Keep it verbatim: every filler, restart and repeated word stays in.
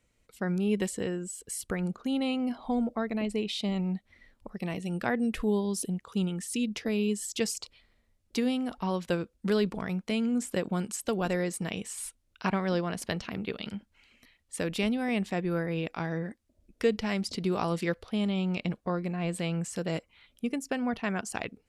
For me, this is spring cleaning, home organization, organizing garden tools, and cleaning seed trays, just doing all of the really boring things that once the weather is nice, I don't really want to spend time doing. So January and February are good times to do all of your planning and organizing so that you can spend more time outside.